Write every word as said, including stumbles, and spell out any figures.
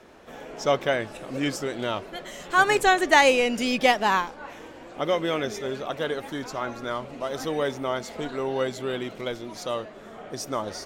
It's okay. I'm used to it now. How many times a day, Ian, do you get that? I got to be honest, Liz, I get it a few times now, but it's always nice. People are always really pleasant, so it's nice.